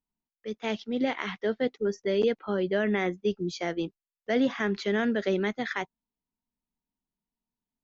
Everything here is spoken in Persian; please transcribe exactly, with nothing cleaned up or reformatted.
به تکمیل اهداف توسعه پایدار نزدیک می‌شویم، ولی همچنان به قیمت خطر